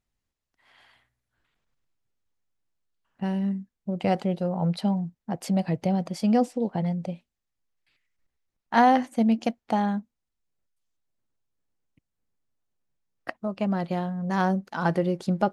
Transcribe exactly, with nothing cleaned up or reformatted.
아, 우리 아들도 엄청 아침에 갈 때마다 신경 쓰고 가는데. 아, 재밌겠다. 그러게 말이야. 나 아들이 김밥